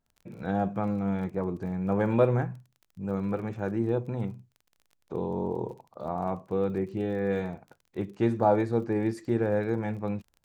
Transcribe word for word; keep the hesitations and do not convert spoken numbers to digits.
अपन अ, क्या बोलते हैं, नवंबर में, नवंबर में शादी है अपनी। तो आप देखिए, इक्कीस बाईस और तेईस की रहेगा मेन फंक्शन।